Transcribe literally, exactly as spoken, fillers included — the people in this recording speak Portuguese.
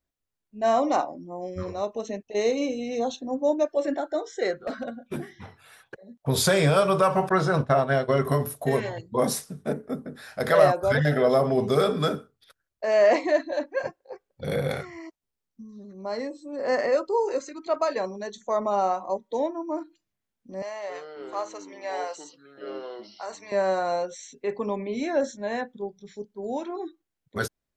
Não, não, não, Não. não aposentei e acho que não vou me aposentar tão cedo. Com cem anos dá para apresentar, né? Agora como ficou o É, negócio, é, aquela agora regra lá ficou. mudando, né? É. É, Mas é, eu tô, eu sigo trabalhando, né, de forma autônoma, né, faço as minhas, as minhas economias, né, pro, pro futuro. mas